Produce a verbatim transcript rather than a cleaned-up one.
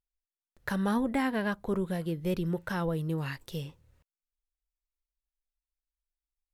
Kamau ndagaga kũruga gĩtheri mũkawa-inĩ wake.